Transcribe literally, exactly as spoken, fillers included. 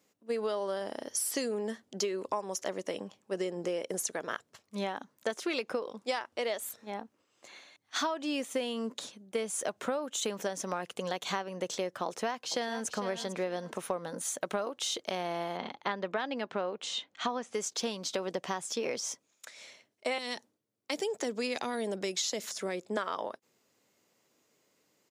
we will uh, soon do almost everything within the Instagram app. Yeah, that's really cool. Yeah, it is. Yeah. How do you think this approach to influencer marketing, like having the clear call to actions, conversion-driven performance approach, uh, and the branding approach, how has this changed over the past years? Uh, I think that we are in a big shift right now.